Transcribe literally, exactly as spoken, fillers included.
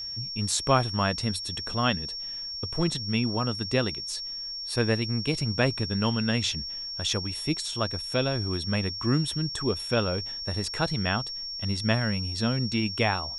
in spite of my attempts to decline it, appointed me one of the delegates, so that in getting Baker the nomination I shall be fixed like a fellow who has made a groomsman to a fellow that has cut him out and is marrying his own dear gal.